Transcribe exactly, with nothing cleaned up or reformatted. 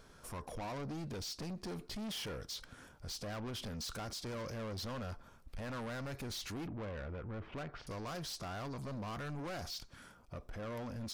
for quality, distinctive T-shirts. Established in Scottsdale, Arizona, Panoramic is streetwear that reflects the lifestyle of the modern West. Apparel and